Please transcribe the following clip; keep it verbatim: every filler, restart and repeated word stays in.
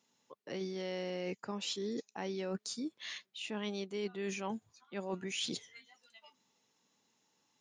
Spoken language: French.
Et confie à Aoki sur une idée de Jun Urobuchi.